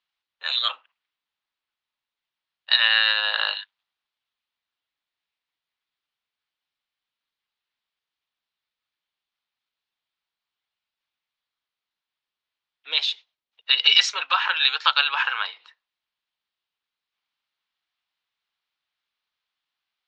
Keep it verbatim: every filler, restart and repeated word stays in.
تمام. آآ ماشي. أ اسم البحر اللي بيطلق عليه البحر الميت.